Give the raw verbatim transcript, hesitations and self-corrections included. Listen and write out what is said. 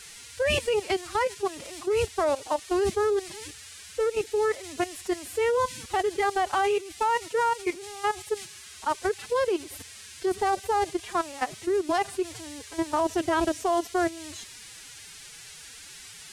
freezing in Heisland and Greensboro, also in Burlington, thirty-four in Winston-Salem, headed down that I eighty-five drive, you're going to have some upper twenties, just outside the Triad, through Lexington, and also down to Salisbury and